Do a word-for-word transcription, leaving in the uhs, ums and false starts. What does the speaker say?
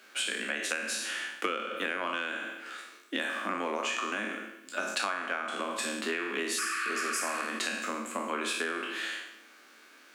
absolutely made sense. But you know, on a yeah, on a more logical note, uh, tying down to a long-term deal is is a sign of intent from from Huddersfield.